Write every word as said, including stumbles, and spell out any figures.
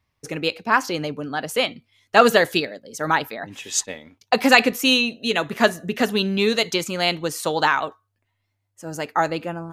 going to be at capacity and they wouldn't let us in. That was their fear, at least, or my fear. Interesting. Because I could see, you know, because because we knew that Disneyland was sold out. So I was like, are they going to